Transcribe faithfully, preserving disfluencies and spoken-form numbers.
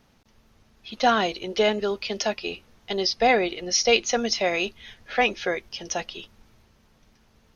He died in Danville, Kentucky, and is buried in the State Cemetery, Frankfort, Kentucky.